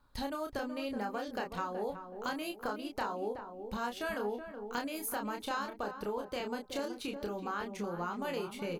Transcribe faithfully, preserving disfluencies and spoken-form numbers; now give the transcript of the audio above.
થનો તમને નવલકથાઓ અને કવિતાઓ, ભાષણો અને સમાચાર પત્રો તેમજ ચલચિત્રોમાં જોવા મળે છે.